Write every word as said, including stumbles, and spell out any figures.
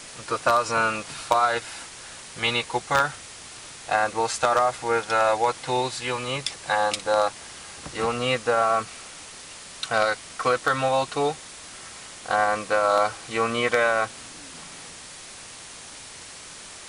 two thousand five Mini Cooper, and we'll start off with uh, what tools you'll need. And uh, you'll need uh, a clip removal tool, and uh, you'll need a